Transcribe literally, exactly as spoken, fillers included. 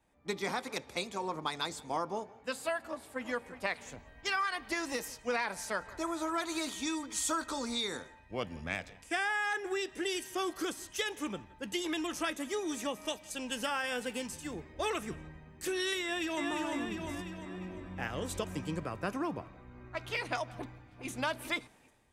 Did you have to get paint all over my nice marble? The circle's for your protection. You don't want to do this without a circle. There was already a huge circle here. Wouldn't matter. Can we please focus, gentlemen? The demon will try to use your thoughts and desires against you. All of you, clear your minds. Al, stop thinking about that robot. I can't help it. He's nutsy.